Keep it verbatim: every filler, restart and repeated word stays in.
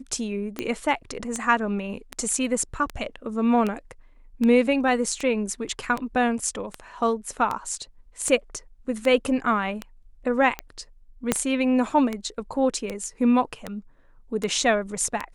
to you the effect it has had on me to see this puppet of a monarch, moving by the strings which Count Bernstorff holds fast, sit, with vacant eye, erect, receiving the homage of courtiers who mock him with a show of respect.